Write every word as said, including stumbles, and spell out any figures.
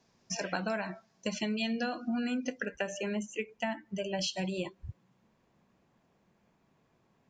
conservadora, defendiendo una interpretación estricta de la sharia.